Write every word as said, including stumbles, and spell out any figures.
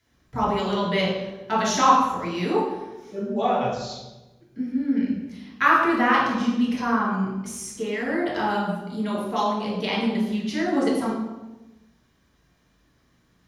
Probably a little bit of a shock for you. It was. Mhm. After that, did you become scared of, you know, falling again in the future? Was it some